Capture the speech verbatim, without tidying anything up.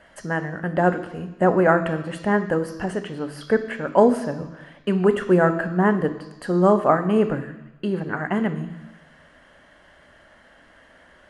It's a manner, undoubtedly, that we are to understand those passages of Scripture also in which we are commanded to love our neighbor, even our enemy.